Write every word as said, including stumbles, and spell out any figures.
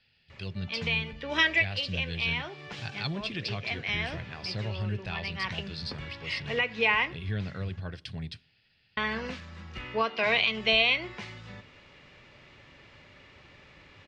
building a team. And then two hundred eight milliliters. I, I want you to talk to your peers right now. Several hundred thousand small business owners listening. Lalagyan. Here in the early part of twenty twenty. Um, water and then